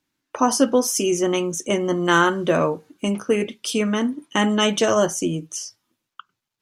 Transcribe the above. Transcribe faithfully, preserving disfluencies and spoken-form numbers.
Possible seasonings in the naan dough include cumin and nigella seeds.